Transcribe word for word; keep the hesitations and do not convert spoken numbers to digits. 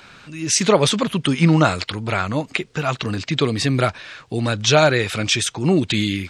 si trova soprattutto in un altro brano che peraltro nel titolo mi sembra omaggiare Francesco Nuti,